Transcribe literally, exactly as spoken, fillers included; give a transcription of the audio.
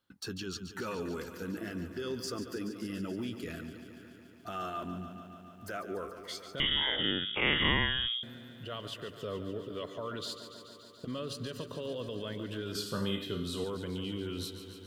to just go with and, and build something in a weekend um, that works. JavaScript, though, the hardest, the most difficult of the languages for me to absorb and use